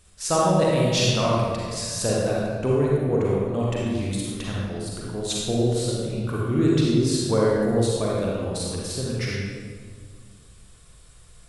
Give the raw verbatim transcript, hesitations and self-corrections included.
Some of the ancient architects said that the Doric order ought not to be used for temples because faults and incongruities were caused by the loss of its symmetry.